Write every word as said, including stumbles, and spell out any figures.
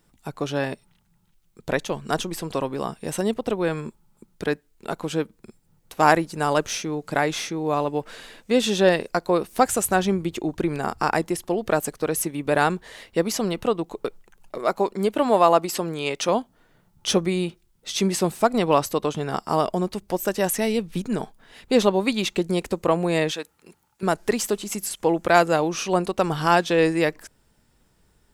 akože prečo? Na čo by som to robila? Ja sa nepotrebujem pre, akože tváriť na lepšiu, krajšiu, alebo vieš, že ako fakt sa snažím byť úprimná a aj tie spolupráce, ktoré si vyberám, ja by som neproduku- ako nepromovala by som niečo, čo by, s čím by som fakt nebola stotožnená, ale ono to v podstate asi aj je vidno. Vieš, lebo vidíš, keď niekto promuje, že má tristo tisíc spoluprác a už len to tam hádže, jak